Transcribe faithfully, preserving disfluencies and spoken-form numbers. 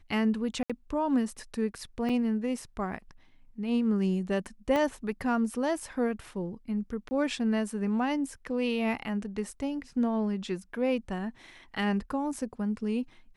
and which I promised to explain in this part, namely that death becomes less hurtful in proportion as the mind's clear and distinct knowledge is greater, and consequently